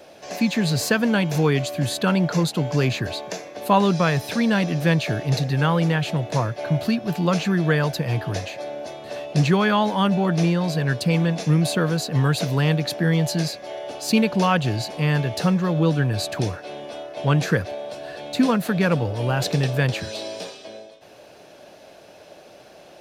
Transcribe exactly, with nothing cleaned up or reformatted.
features a seven-night voyage through stunning coastal glaciers, followed by a three-night adventure into Denali National Park, complete with luxury rail to Anchorage. Enjoy all onboard meals, entertainment, room service, immersive land experiences, scenic lodges, and a tundra wilderness tour. One trip, two unforgettable Alaskan adventures.